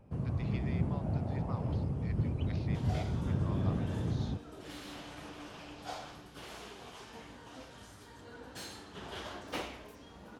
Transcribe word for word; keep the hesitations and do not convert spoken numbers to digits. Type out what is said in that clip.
Dydy hi ddim ond yn dydd Mawrth, dwi'n gallu digwydd o ddangos.